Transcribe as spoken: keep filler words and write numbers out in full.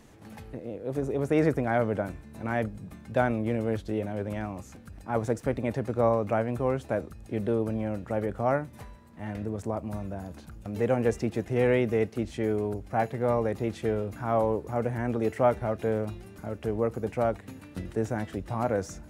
It was, it was the easiest thing I've ever done, and I've done university and everything else. I was expecting a typical driving course that you do when you drive your car, and there was a lot more than that. Um, they don't just teach you theory, they teach you practical, they teach you how, how to handle your truck, how to, how to work with the truck. This actually taught us